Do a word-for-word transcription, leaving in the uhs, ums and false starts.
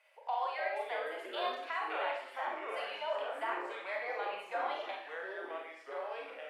all your expenses and categorize them so you know exactly where your money's going and where your money's going.